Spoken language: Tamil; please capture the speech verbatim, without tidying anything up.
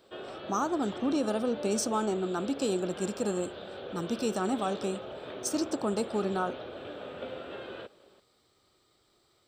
மாதவன் கூடிய விரைவில் பேசுவான் என்னும் நம்பிக்கை எங்களுக்கு இருக்கிறது. நம்பிக்கை தானே வாழ்க்கை. சிரித்து கொண்டே கூறினாள்.